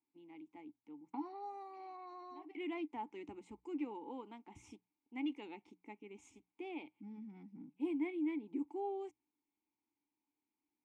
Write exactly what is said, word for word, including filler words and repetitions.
になりたいって思って、トラベルライターという多分職業をなんかし何かがきっかけで知って、うんうんうん、え何何旅行を